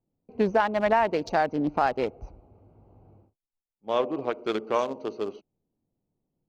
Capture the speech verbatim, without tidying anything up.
düzenlemeler de içerdiğini ifade etti. Mağdur hakları kanun tasarısı